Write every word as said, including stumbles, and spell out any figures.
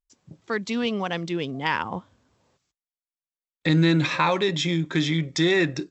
for doing what I'm doing now. And then how did you, because you did